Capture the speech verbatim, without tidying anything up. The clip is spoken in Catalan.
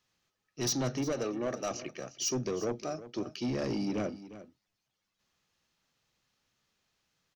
És nativa del nord d'Àfrica, sud d'Europa, Turquia i Iran.